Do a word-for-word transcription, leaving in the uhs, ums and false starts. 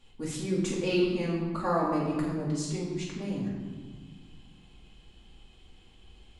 With you to aid him, Carl may become a distinguished man.